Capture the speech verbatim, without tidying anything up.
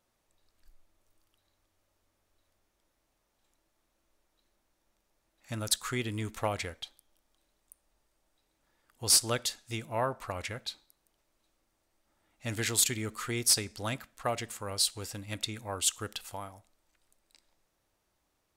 And let's create a new project. We'll select the R project, and Visual Studio creates a blank project for us with an empty R script file.